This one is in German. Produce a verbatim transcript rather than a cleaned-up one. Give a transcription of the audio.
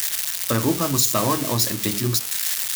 Europa muss Bauern aus Entwicklungs-